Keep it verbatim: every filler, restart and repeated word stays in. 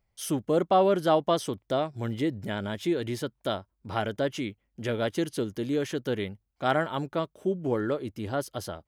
Superpower जावपा सोदता म्हणजे ज्ञानाची अधिसत्ता, भारताची, जगाचेर चलतली अशे तरेन, कारण आमकां खूब व्हडलो इतिहास आसा.